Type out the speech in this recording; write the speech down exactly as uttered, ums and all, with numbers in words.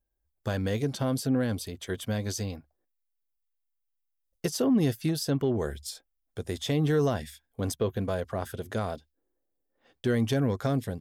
by Megan Thompson Ramsey, Church Magazine. It's only a few simple words, but they change your life when spoken by a prophet of God. During General Conference,